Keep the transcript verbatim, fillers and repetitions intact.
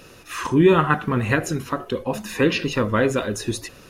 Früher hat man Herzinfarkte oft fälschlicherweise als Hysterie